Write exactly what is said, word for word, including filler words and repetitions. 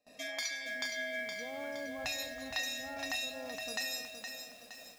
जय माता दी, कल्याण करो सदा।